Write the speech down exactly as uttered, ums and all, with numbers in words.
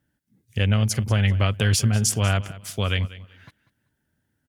Yeah, no one's complaining about their cement slab flooding.